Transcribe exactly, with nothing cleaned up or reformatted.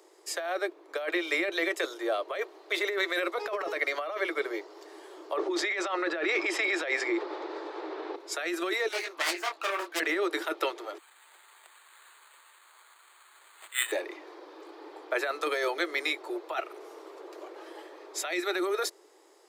शायद गाड़ी लेयर लेके चल दिया भाई, पिछली मिरर पे कपड़ा तक नहीं मारा बिल्कुल भी, और उसी के सामने जा रही है इसी की साइज की, साइज वही है लेकिन भाई साहब करोड़ों की गाड़ी है, वो दिखाता हूँ तुम्हें। पहचान तो गए होंगे, मिनी कूपर। साइज में देखोगे तो